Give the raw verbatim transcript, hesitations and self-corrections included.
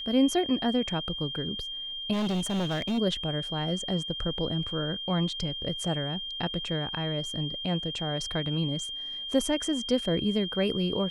But in certain other tropical groups, and in some of our English butterflies, as the purple emperor, orange tip, et cetera, Apatura iris and Anthocharis cardamines, the sexes differ either greatly or